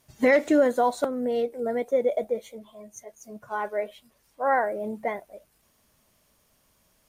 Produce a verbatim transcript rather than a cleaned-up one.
Vertu has also made limited edition handsets in collaboration with Ferrari and Bentley.